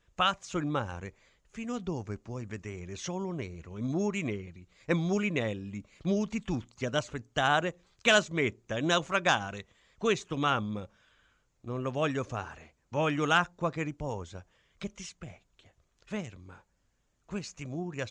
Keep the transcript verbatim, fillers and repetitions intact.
Pazzo il mare, fino a dove puoi vedere solo nero e muri neri e mulinelli, muti tutti ad aspettare che la smetta e naufragare. Questo, mamma, non lo voglio fare. Voglio l'acqua che riposa, che ti specchia, ferma. Questi muri